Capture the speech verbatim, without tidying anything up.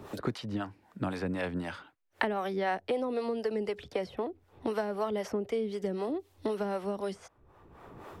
votre quotidien dans les années à venir? Alors, il y a énormément de domaines d'application. On va avoir la santé, évidemment. On va avoir aussi